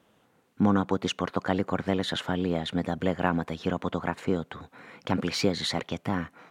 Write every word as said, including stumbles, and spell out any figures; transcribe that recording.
Μόνο από τις πορτοκαλί κορδέλες ασφαλείας με τα μπλε γράμματα γύρω από το γραφείο του, και αν πλησίαζες αρκετά,